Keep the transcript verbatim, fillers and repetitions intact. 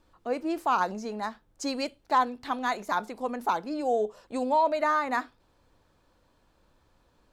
เอ้ยพี่ฝากจริงๆนะชีวิตการทำงานอีกสามสิบคนมันฝากพี่อยู่อยู่โง่ไม่ได้นะ